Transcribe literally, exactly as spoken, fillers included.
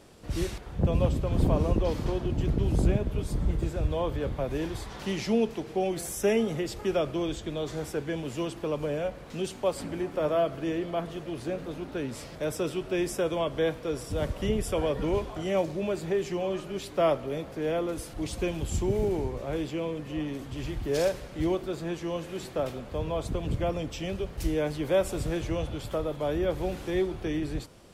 Então nós estamos falando ao todo de duzentos e dezenove aparelhos que, junto com os cem respiradores que nós recebemos hoje pela manhã, nos possibilitará abrir aí mais de duzentas U T Is. Essas U T Is serão abertas aqui em Salvador e em algumas regiões do estado, entre elas o extremo sul, a região de, de Jiquié e outras regiões do estado. Então nós estamos garantindo que as diversas regiões do estado da Bahia vão ter U T Is.